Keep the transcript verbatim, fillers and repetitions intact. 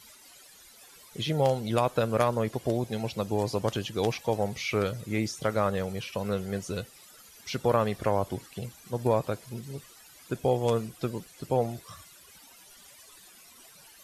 Zimą i latem, rano i po południu można było zobaczyć gołoszkową przy jej straganie umieszczonym między przyporami prałatówki. No była tak typowo, typ, typową